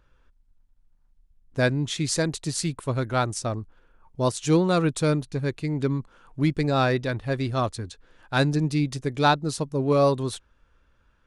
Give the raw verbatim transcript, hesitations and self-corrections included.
Then she sent to seek for her grandson, whilst Julnar returned to her kingdom weeping-eyed and heavy-hearted, and indeed the gladness of the world was